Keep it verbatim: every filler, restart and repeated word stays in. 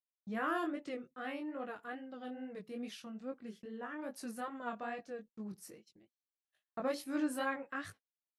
Ja, mit dem einen oder anderen, mit dem ich schon wirklich lange zusammenarbeite, duze ich mich. Aber ich würde sagen, ach